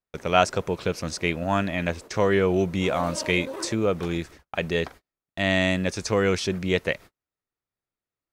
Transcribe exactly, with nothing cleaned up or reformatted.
But the last couple of clips on Skate one, and the tutorial will be on Skate two, I believe I did. And the tutorial should be at the